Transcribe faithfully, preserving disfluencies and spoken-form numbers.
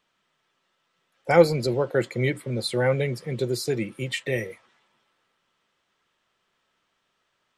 Thousands of workers commute from the surroundings into the city each day.